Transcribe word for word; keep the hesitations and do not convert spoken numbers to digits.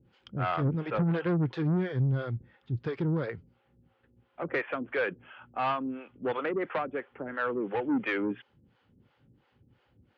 Okay, um, let me so, turn it over to you and uh, just take it away. Okay, sounds good. Um, well, the Mayday Project, primarily what we do is